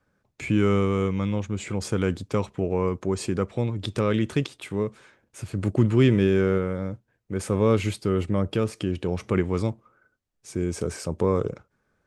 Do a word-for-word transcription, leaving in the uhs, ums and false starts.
Puis euh, maintenant, je me suis lancé à la guitare pour, euh, pour essayer d'apprendre. Guitare électrique, tu vois, ça fait beaucoup de bruit, mais, euh, mais ça va, juste euh, je mets un casque et je dérange pas les voisins. C'est c'est assez sympa.